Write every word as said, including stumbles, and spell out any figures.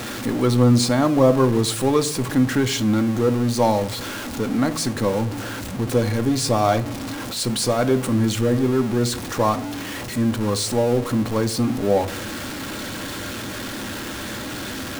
It was when Sam Weber was fullest of contrition and good resolves that Mexico, with a heavy sigh, subsided from his regular brisk trot into a slow, complacent walk.